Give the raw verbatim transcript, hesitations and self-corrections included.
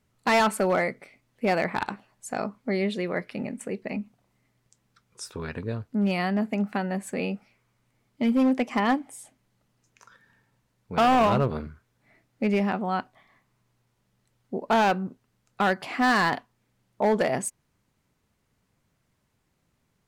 I also work the other half, so we're usually working and sleeping. That's the way to go. Yeah, nothing fun this week. Anything with the cats? We have oh, a lot of them. We do have a lot. Um, our cat, oldest,